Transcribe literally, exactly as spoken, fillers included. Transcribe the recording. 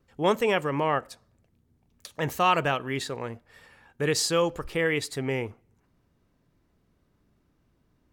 One thing I've remarked and thought about recently that is so precarious to me